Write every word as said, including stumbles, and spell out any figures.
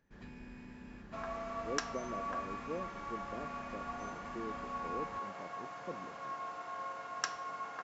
Seltsamerweise sind das das H C-Gebot und das ist Verboten.